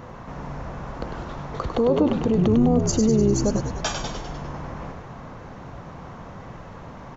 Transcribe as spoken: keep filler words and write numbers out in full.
Кто тут придумал телевизор?